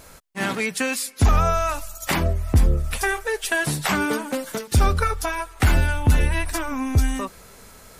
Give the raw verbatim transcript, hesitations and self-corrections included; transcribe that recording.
Can we just talk? Can we just talk? Talk about where we're going.